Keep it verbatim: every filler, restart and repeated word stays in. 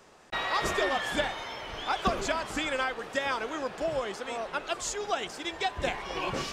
I'm still upset. I thought John Cena and I were down, and we were boys. I mean, I'm, I'm shoelace. You didn't get that.